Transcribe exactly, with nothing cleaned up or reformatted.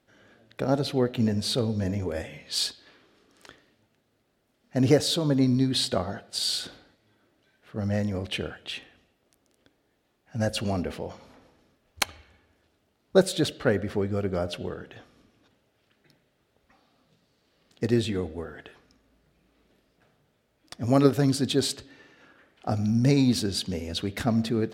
God is working in so many ways. And he has so many new starts for Emmanuel Church. And that's wonderful. Let's just pray before we go to God's word. It is your word. And one of the things that just amazes me as we come to it